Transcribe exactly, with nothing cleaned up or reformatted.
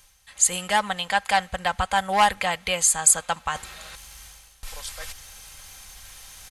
sehingga meningkatkan pendapatan warga desa setempat. Prospek